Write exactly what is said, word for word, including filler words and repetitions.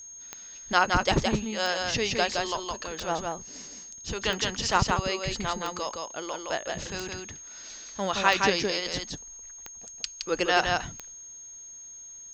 No, I can definitely uh, show you guys a lot quicker as well. So we're going to jump this apple away because now we've got a lot better food. And we're hydrated. We're going to